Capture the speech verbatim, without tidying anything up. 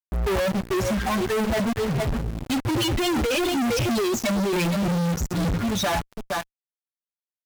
E por entender e entender isso, já